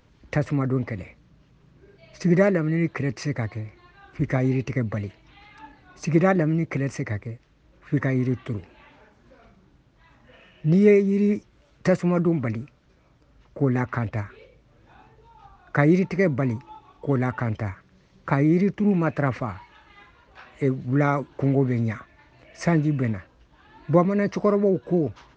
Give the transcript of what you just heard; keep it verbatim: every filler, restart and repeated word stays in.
tasuma don kale sigida lamni kiret se kake fika yiri tike bali sigida lamni kiret se kake fika yiri turu niye yiri tasuma don bali ko la kanta ka yiri tike bali ko la kanta ka yiri turu matrafa e wula kongo benya sanji bena bomana chokorobo ko